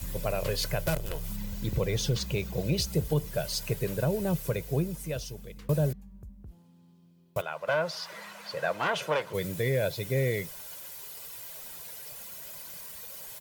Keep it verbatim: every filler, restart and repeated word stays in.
o para rescatarlo. Y por eso es que con este podcast, que tendrá una frecuencia superior a las palabras, será más frecuente, así que